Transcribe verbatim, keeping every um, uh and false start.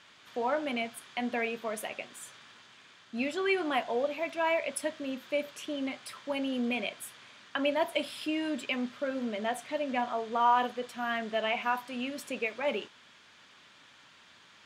four minutes and thirty-four seconds. Usually with my old hairdryer, it took me fifteen, twenty minutes. I mean, that's a huge improvement. That's cutting down a lot of the time that I have to use to get ready.